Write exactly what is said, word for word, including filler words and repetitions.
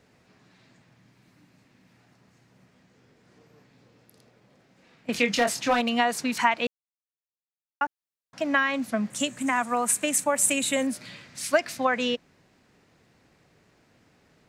If you're just joining us, we've had a Falcon nine from Cape Canaveral Space Force Station's Slick forty.